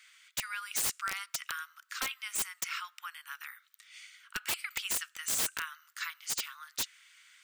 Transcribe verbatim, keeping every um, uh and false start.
to really spread um, kindness and to help one another. A bigger piece of this um, kindness challenge